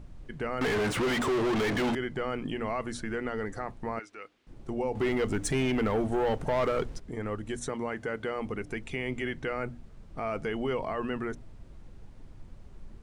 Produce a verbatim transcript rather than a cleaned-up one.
get done, and it's really cool when they do get it done. You know, obviously they're not going to compromise the, the well-being of the team and the overall product, you know, to get something like that done. But if they can get it done, uh, they will. I remember the